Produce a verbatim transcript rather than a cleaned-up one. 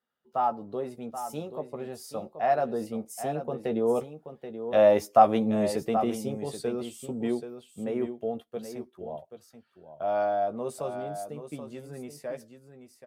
dois vírgula vinte e cinco, a projeção era dois vírgula vinte e cinco, anterior é, estava em um vírgula setenta e cinco, ou seja, subiu meio ponto percentual. Uh, nos Estados Unidos tem pedidos iniciais